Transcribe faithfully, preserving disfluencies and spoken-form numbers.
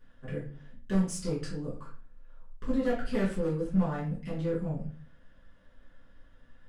Don't stay to look. Put it up carefully with mine and your own.